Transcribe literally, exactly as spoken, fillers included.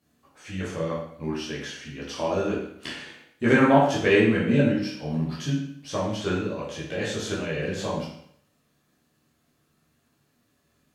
fireogfyrre nul seks fireogtredive. Jeg vender nok tilbage med mere nyt om en uges tid, samme sted, og til da så sender jeg alle sammen